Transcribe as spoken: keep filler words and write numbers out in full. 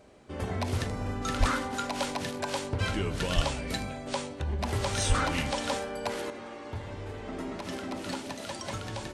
Divine. Sweet.